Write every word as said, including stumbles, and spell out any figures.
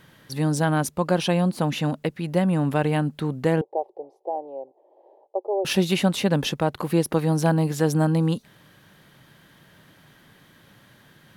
związana z pogarszającą się epidemią wariantu Delta w tym stanie. Około sześćdziesiąt siedem przypadków jest powiązanych ze znanymi